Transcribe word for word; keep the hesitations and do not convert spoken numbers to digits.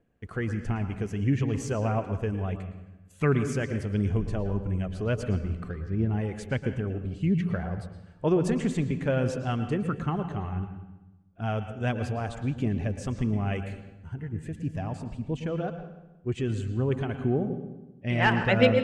a crazy time because they usually sell out within like thirty seconds of any hotel opening up, so that's going to be crazy, and I expect that there will be huge crowds. Although it's interesting because um, Denver Comic-Con, uh, that was last weekend, had something like one hundred fifty thousand people showed up, which is really kind of cool. And, yeah, I think uh,